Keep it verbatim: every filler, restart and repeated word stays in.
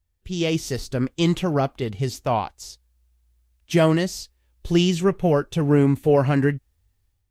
P A system interrupted his thoughts. "Jonas, please report to room four hundred.